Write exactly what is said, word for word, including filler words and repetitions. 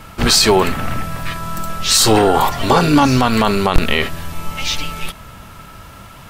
Mission. So, Mann, Mann, Mann, Mann, Mann, ey.